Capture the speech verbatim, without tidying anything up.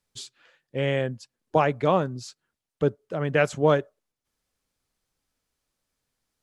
and buy guns. But I mean, that's what